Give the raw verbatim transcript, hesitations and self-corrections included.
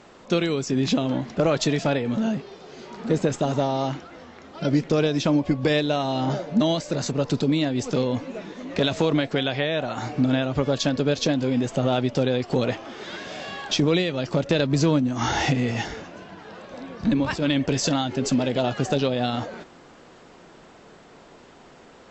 Vittoriosi, diciamo, però ci rifaremo, dai. Questa è stata la vittoria, diciamo, più bella nostra, soprattutto mia, visto che la forma è quella che era, non era proprio al cento per cento, quindi è stata la vittoria del cuore. Ci voleva, il quartiere ha bisogno e l'emozione è impressionante, insomma, regalare questa gioia